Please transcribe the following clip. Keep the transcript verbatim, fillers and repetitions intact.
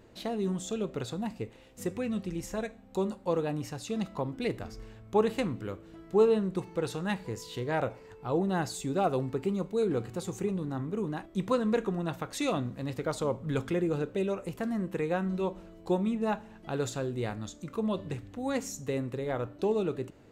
ya de un solo personaje, se pueden utilizar con organizaciones completas. Por ejemplo, pueden tus personajes llegar a una ciudad o un pequeño pueblo que está sufriendo una hambruna y pueden ver como una facción, en este caso los clérigos de Pelor, están entregando comida a los aldeanos, y como después de entregar todo lo que